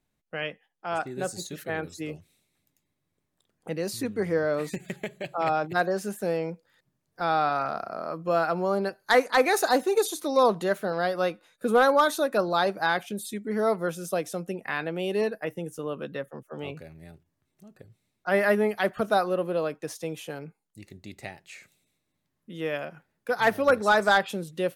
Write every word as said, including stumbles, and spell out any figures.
right? Uh, See, nothing too fancy. Though. It is superheroes. uh, that is a thing. Uh, but I'm willing to. I, I guess I think it's just a little different, right? Like, because when I watch like a live action superhero versus like something animated, I think it's a little bit different for me. Okay, yeah, okay. I, I think I put that little bit of like distinction. You can detach. Yeah, I feel like live action's diff